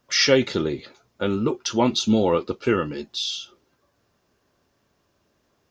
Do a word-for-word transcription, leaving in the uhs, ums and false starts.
shakily, and looked once more at the pyramids.